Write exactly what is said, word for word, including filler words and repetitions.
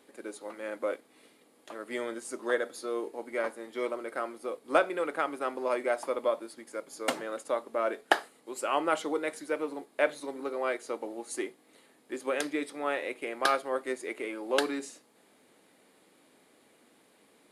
to this one, man. But in reviewing, this is a great episode. Hope you guys enjoyed. Let me know in the comments up. Let me know in the comments down below how you guys felt about this week's episode, man. Let's talk about it. We'll see. I'm not sure what next week's episode is going to be looking like, so but we'll see. This is what M G H one, aka Maj Marcus, aka Lotus.